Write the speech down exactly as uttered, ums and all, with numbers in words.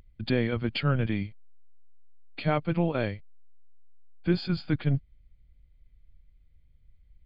Day of Eternity. Capital A. This is the con-